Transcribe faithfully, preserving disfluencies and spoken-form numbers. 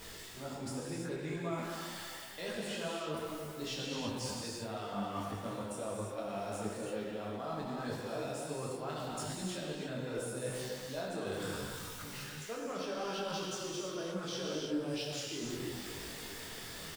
אם אנחנו מסתכלים קדימה, איך אפשר לשנות את המצב הזה כרגע? מה המדינה יכולה לעשות? מה אנחנו צריכים שהמדינה תעשה? לאן זה הולך? קודם כל, השאלה הראשונה שצריך לשאול, האם השאלה למדינה יש תפקיד?